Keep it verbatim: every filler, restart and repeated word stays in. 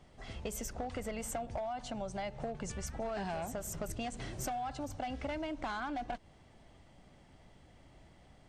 Esses cookies, eles são ótimos, né? Cookies, biscoitos, uhum. essas rosquinhas, são ótimos para incrementar, né? Pra